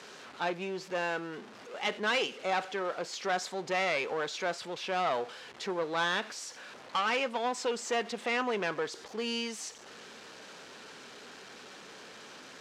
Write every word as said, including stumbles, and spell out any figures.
I've used them at night after a stressful day or a stressful show to relax. I have also said to family members, please